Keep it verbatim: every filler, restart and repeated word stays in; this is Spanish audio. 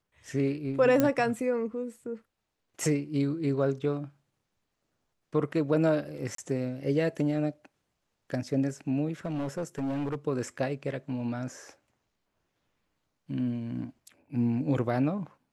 Sí, por esa y- canción, justo. sí, i- igual yo, porque bueno, este, ella tenía una- canciones muy famosas, tenía un grupo de Sky que era como más mm, mm, urbano,